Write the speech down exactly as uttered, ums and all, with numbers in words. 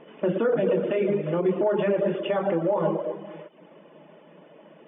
The serpent and Satan, you know, before Genesis chapter one,